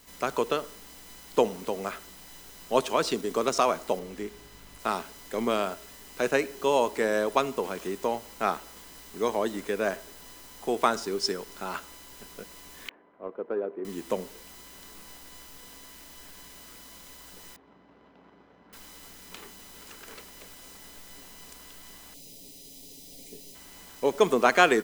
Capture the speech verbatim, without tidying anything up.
大家覺得凍唔凍啊？我坐喺前邊覺得稍微凍啲啊，咁啊睇睇嗰個嘅溫度係幾多啊？如果可以嘅咧，高翻少少啊，我覺得有點兒凍。好，今同大家嚟